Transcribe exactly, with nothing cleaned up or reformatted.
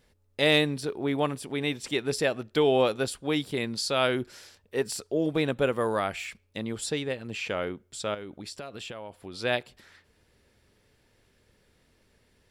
and we wanted to, we needed to get this out the door this weekend, so it's all been a bit of a rush, and you'll see that in the show. So we start the show off with Zach.